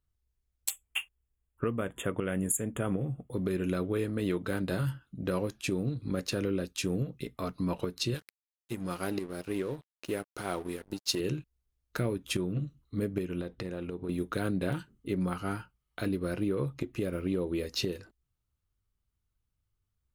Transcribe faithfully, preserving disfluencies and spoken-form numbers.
Robert Kyagulanyi Ssentamu obedo lawer me Uganda dok ocung macalo lacung i ot moko cik i mwaka alip aryo ki apar wiye abicel ka ocung me bedo latelo lobo Uganda i mwaka alip aryo ki pyera aryo wiye acel.